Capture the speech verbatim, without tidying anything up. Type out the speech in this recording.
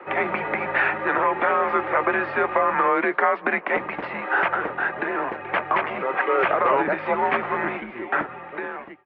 Can't be beat. ten whole pounds on top of this ship. I know what it costs, but it can't be cheap. Damn. I'm keep. I don't think this shit won't be for me. Damn.